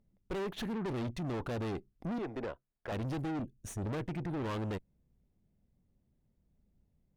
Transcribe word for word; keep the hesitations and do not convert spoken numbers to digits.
പ്രേക്ഷകരുടെ റേറ്റിംഗ് നോക്കാതെ നീ എന്തിനാ കരിഞ്ചന്തയിൽ സിനിമാ ടിക്കറ്റുകൾ വാങ്ങുന്നേ?